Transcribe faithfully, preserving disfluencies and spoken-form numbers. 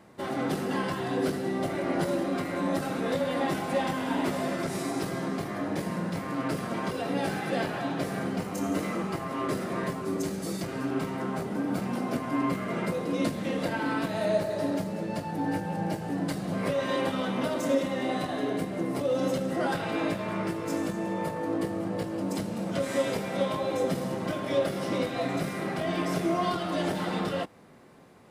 Makes you wonder how